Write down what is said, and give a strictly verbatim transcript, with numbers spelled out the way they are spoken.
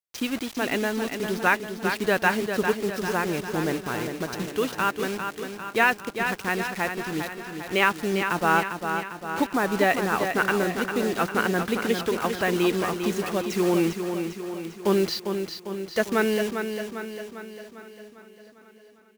Perspektive, die ich mal ändern muss, wie du sagst, mich wieder dahin zurücken zu sagen, jetzt Moment mal, jetzt mal tief durchatmen. Ja, es gibt ein paar Kleinigkeiten, die mich nerven, aber guck mal wieder in einer, aus einer anderen Blickwinkel, aus einer anderen Blickrichtung auf dein Leben, auf die Situation. Und, und, und dass man